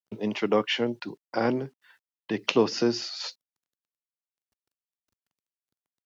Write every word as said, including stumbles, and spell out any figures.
Introduction to Anne de Clos's